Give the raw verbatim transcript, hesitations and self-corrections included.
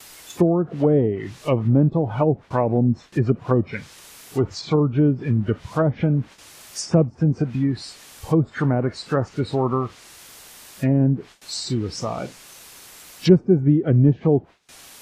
historic wave of mental health problems is approaching, with surges in depression, substance abuse, post-traumatic stress disorder, and suicide. Just as the initial